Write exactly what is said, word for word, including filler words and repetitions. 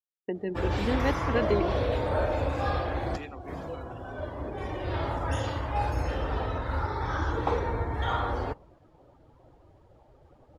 Den Tempelriesen-Wetz oder den? Den auf jeden Fall.